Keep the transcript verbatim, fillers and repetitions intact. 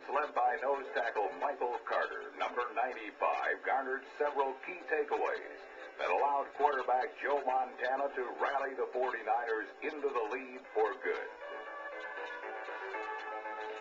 Led by nose tackle Michael Carter, number ninety-five garnered several key takeaways that allowed quarterback Joe Montana to rally the forty-niners into the lead for good.